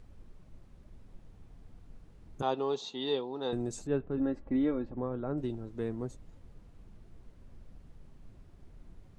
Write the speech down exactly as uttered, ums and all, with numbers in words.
Ah, no, sí, de una. En estos días pues me escribo, estamos hablando y nos vemos.